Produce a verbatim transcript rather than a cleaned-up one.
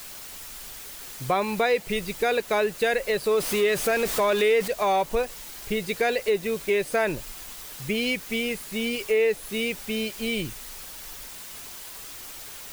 Bombay physical culture association college of physical education B P C A C P E.